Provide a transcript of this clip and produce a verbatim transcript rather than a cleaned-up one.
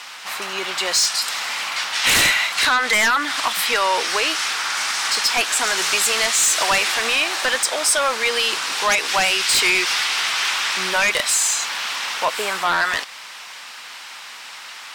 for you to just calm down off your week, to take some of the busyness away from you, but it's also a really great way to notice what the environment